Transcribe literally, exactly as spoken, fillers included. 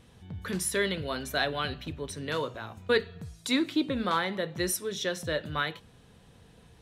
concerning ones that I wanted people to know about. But do keep in mind that this was just at my